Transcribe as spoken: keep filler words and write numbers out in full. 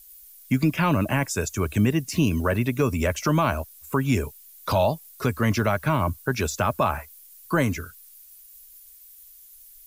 You can count on access to a committed team ready to go the extra mile for you. Call, click Grainger dot com, or just stop by. Grainger.